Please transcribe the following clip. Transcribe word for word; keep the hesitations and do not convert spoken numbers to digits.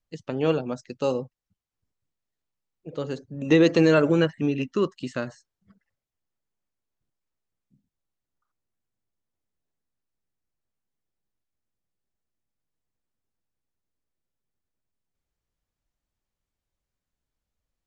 española más que todo. Entonces, debe tener alguna similitud quizás.